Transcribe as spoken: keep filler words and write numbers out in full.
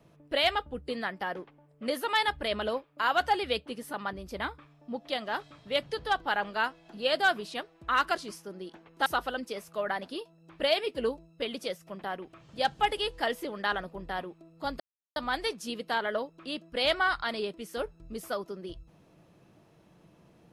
ప్రేమ పుట్టిందంటారు. నిజమైన ప్రేమలో అవతలి వ్యక్తికి సంబంధించిన ముఖ్యంగా వ్యక్తిత్వ పరంగా ఏదో విషయం ఆకర్షిస్తుంది. సఫలం చేసుకోవడానికి ప్రేమికులు పెళ్లి చేసుకుంటారు. ఎప్పటికీ కలిసి ఉండాలనుకుంటారు. కొంతమంది జీవితాలలో ఈ ప్రేమ అనే ఎపిసోడ్ మిస్ అవుతుంది.